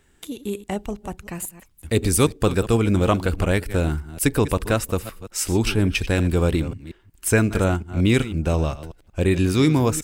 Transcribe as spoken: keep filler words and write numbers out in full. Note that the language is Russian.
И Apple Podcast. Эпизод подготовлен в рамках проекта «Цикл подкастов «Слушаем, читаем, говорим» Центра «Мир Далат», реализуемого